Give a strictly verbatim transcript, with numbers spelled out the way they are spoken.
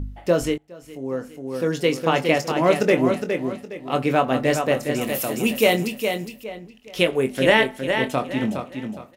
does it for, for Thursday's podcast. Tomorrow's the big one. The big one. I'll give out my best bets for the N F L weekend. Can't wait for that. We'll talk to you tomorrow.